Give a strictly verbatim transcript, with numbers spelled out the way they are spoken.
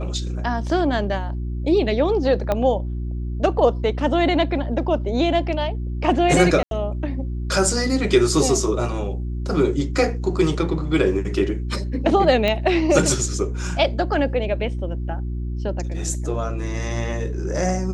かもしれない。あ、そうなんだ。いいな、よんじゅうとかもうどこって数えれなくない？どこって言えなくない？数えれるけど。数えれるけど、そうそうそう、あの多分いっかこくにかこくぐらい抜ける。そうだよね。そうそうそうそう。え、どこの国がベストだった？翔太君。ベストはね、えー